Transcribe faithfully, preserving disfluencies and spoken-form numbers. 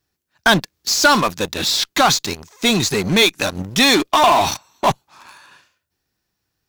And some of the disgusting things they make them do, oh!